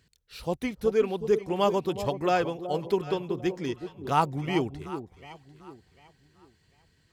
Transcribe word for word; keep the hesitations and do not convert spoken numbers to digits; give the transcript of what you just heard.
সতীর্থদের মধ্যে ক্রমাগত ঝগড়া এবং অন্তর্দ্বন্দ্ব দেখলে গা গুলিয়ে ওঠে।